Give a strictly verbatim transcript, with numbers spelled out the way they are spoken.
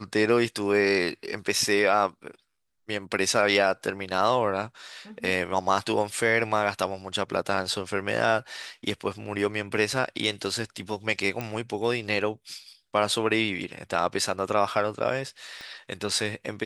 soltero y estuve, empecé a, mi empresa había terminado, ¿verdad? Ujú. Eh, mi mamá estuvo enferma, gastamos mucha plata en su enfermedad y después murió mi empresa y entonces tipo me quedé con muy poco dinero para sobrevivir. Estaba empezando a trabajar otra vez, entonces empecé